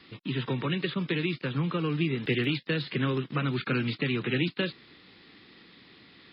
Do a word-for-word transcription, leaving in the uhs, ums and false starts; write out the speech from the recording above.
Y sus componentes son periodistas, nunca lo olviden. Periodistas que no van a buscar el misterio, periodistas